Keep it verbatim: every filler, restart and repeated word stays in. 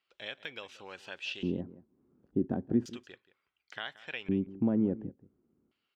Это голосовое сообщение. Итак, приступим. Как хранить монеты?